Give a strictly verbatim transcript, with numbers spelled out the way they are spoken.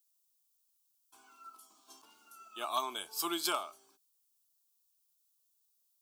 いや、あのね、それじゃあ、